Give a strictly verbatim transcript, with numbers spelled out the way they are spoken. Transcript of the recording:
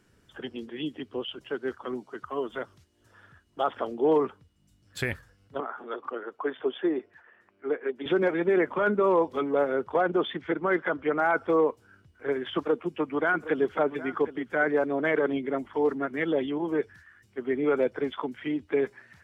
striminziti, può succedere qualunque cosa, basta un gol. Sì. No, questo sì. Bisogna vedere quando, quando si fermò il campionato, eh, soprattutto durante le fasi durante di Coppa Italia, non erano in gran forma né la Juve, che veniva da tre sconfitte,